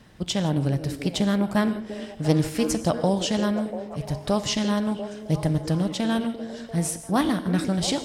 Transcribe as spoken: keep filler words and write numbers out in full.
שלנו ולתפקיד שלנו כאן, ונפיץ את האור שלנו, את הטוב שלנו, ואת המתנות שלנו, אז וואלה, אנחנו נשאיר